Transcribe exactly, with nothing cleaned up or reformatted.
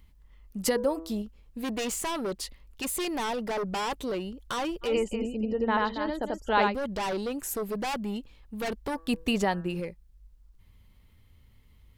ਜਦੋਂ ਕਿ ਵਿਦੇਸਾਂ ਵਿੱਚ ਕਿਸੇ ਨਾਲ ਗੱਲਬਾਤ ਲਈ I S D international subscriber dialling ਸੁਵਿਧਾ ਦੀ ਵਰਤੋਂ ਕੀਤੀ ਜਾਂਦੀ ਹੈ।